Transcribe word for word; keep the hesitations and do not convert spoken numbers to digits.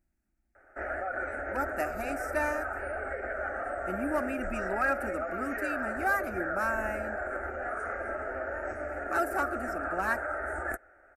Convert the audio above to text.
What the haystack? And you want me to be loyal to the blue team? Are you out of your mind? I was talking to some black